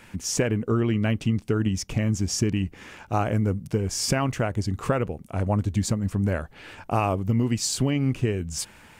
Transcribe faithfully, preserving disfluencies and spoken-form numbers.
set in early nineteen thirties Kansas City, uh, and the, the soundtrack is incredible. I wanted to do something from there. Uh, the movie Swing Kids.